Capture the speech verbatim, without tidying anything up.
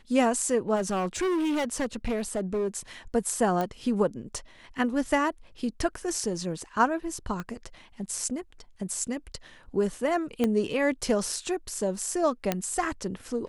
Yes, it was all true he had such a pair, said Boots, but sell it he wouldn't. And with that he took the scissors out of his pocket and snipped and snipped with them in the air till strips of silk and satin flew